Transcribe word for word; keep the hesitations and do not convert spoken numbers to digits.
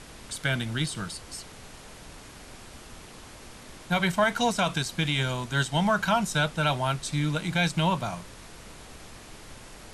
expanding resources. Now, before I close out this video, there's one more concept that I want to let you guys know about.